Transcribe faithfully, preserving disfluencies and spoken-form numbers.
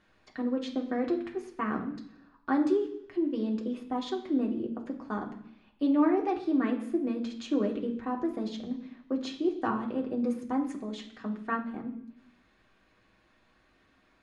on which the verdict was found, Undy convened a special committee of the club in order that he might submit to it a proposition which he thought it indispensable should come from him.